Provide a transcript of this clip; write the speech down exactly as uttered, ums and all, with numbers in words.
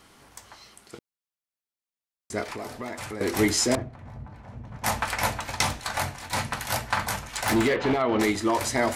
So that plug back, let it reset. And you get to know on these locks how